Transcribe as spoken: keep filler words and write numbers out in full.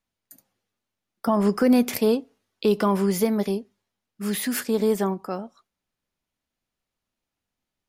Quand vous connaîtrez, et quand vous aimerez, vous souffrirez encore.